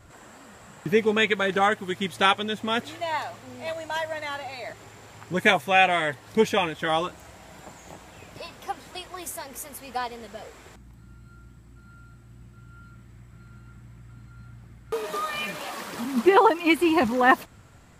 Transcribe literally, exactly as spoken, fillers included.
You think we'll make it by dark if we keep stopping this much? No, and we might run out of air. Look how flat our push on it, Charlotte. It completely sunk since we got in the boat. Bill and Izzy have left.